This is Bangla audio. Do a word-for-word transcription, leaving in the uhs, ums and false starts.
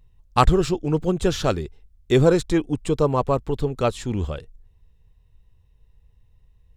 আঠারোশো ঊনপঞ্চাশ সালে এভারেস্টের উচ্চতা মাপার প্রথম কাজ শুরু হয়